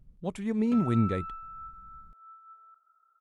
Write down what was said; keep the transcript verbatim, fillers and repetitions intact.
What do you mean, Wingate?